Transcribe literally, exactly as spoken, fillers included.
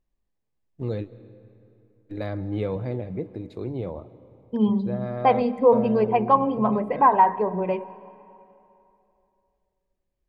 Người làm nhiều hay là biết từ chối nhiều ạ? Ừ. Thực ra Tại vì thường thì người thành công thì mọi người sẽ bảo là kiểu người đấy